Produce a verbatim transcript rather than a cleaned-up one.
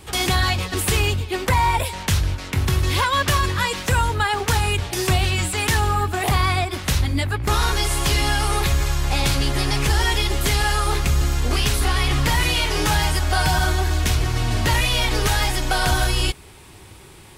And I am seeing red. How about I throw my weight and raise it overhead? I never promised you anything I couldn't do. We try to bury it and rise above, bury it and rise above.